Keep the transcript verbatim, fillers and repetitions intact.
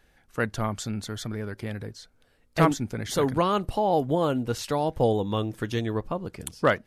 Fred Thompson's or some of the other candidates. Thompson and finished so second. So Ron Paul won the straw poll among Virginia Republicans. Right.